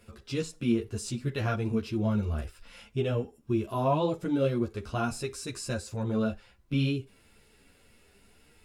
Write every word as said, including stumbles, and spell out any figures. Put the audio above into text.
Just be it the secret to having what you want in life. You know, we all are familiar with the classic success formula. Be